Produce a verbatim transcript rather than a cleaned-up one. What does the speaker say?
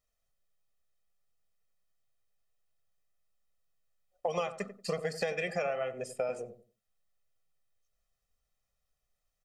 Onu artık profesyonellerin karar vermesi lazım.